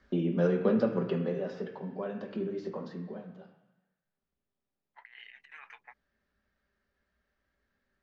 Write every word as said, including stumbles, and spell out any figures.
Y me doy cuenta porque en vez de hacer con cuarenta kilos hice con cincuenta.